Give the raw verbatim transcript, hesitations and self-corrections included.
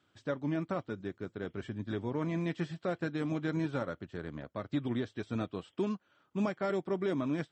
Este argumentată de către președintele Voronin necesitatea de modernizare a P C R M. Partidul este sănătos tun, numai că are o problemă, nu este